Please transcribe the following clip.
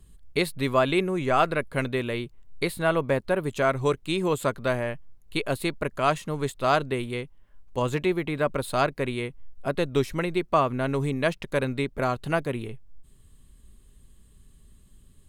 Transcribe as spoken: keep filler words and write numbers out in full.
ਇਸ ਦੀਵਾਲੀ ਨੂੰ ਯਾਦ ਰੱਖਣ ਦੇ ਲਈ ਇਸ ਨਾਲੋਂ ਬਿਹਤਰ ਵਿਚਾਰ ਹੋਰ ਕੀ ਹੋ ਸਕਦਾ ਹੈ ਕਿ ਅਸੀਂ ਪ੍ਰਕਾਸ਼ ਨੂੰ ਵਿਸਤਾਰ ਦੇਈਏ, ਪੋਜ਼ਿਟੀਵਿਟੀ ਦਾ ਪ੍ਰਸਾਰ ਕਰੀਏ ਅਤੇ ਦੁਸ਼ਮਣੀ ਦੀ ਭਾਵਨਾ ਨੂੰ ਹੀ ਨਸ਼ਟ ਕਰਨ ਦੀ ਪ੍ਰਾਰਥਨਾ ਕਰੀਏ।